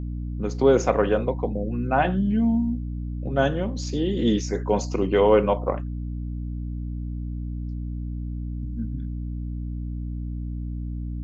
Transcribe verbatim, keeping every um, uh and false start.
Lo estuve desarrollando como un año, un año, sí, y se construyó en otro año. Ujú.